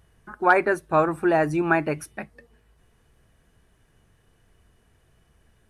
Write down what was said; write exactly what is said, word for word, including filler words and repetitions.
Not quite as powerful as you might expect.